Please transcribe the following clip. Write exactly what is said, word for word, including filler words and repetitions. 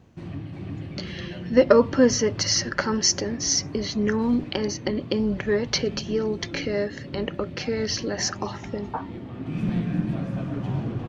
The opposite circumstance is known as an inverted yield curve and occurs less often.